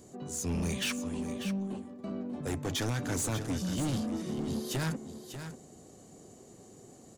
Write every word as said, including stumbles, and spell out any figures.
з мишкою. Та й почала казати їй, як